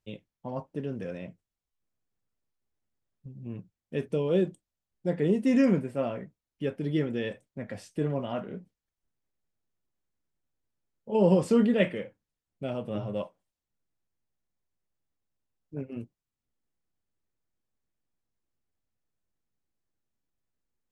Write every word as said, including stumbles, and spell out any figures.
にハマってるんだよね。うん。えっと、え、なんかユニティルームでさ、やってるゲームで、なんか知ってるものある？おおー、将棋ライク。なるほど、なるほど。うんうん。